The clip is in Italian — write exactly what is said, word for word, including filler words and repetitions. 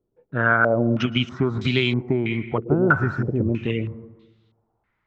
eh, un giudizio svilente in qualche modo, semplicemente